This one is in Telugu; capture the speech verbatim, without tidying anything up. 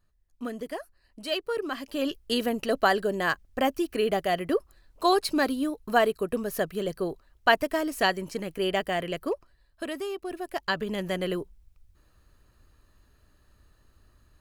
ముందుగా, జైపూర్ మహఖేల్ ఈవెంట్లో పాల్గొన్న ప్రతి క్రీడాకారుడు, కోచ్ మరియు వారి కుటుంబ సభ్యులకు, పతకాలు సాధించిన క్రీడాకారులకు హృదయపూర్వక అభినందనలు.